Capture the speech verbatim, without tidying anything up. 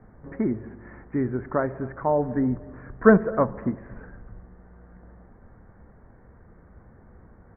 peace. Jesus Christ is called the Prince of Peace.